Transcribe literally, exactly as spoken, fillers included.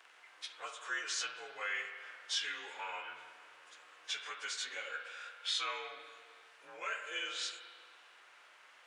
let's create a simple way to um, to put this together. So what is